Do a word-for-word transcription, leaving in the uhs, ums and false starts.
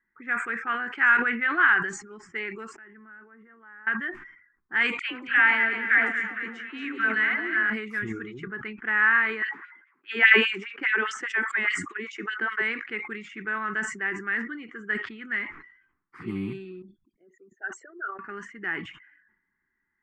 já foi fala que a água é gelada. Se você gostar de uma água gelada, aí tem praia de Curitiba, né? Na região Sim. de Curitiba tem praia. E aí, de quebra, você já conhece Curitiba também, porque Curitiba é uma das cidades mais bonitas daqui, né? Sim. E é sensacional aquela cidade.